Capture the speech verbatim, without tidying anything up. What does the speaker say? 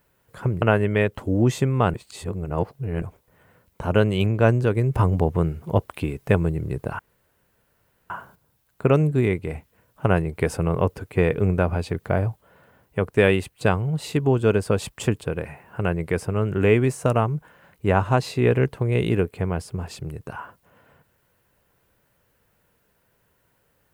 하나님의 도우심만 지어나오고요. 다른 인간적인 방법은 없기 때문입니다. 그런 그에게 하나님께서는 어떻게 응답하실까요? 역대하 이십 장 십오 절에서 십칠 절에 하나님께서는 레위 사람 야하시엘을 통해 이렇게 말씀하십니다.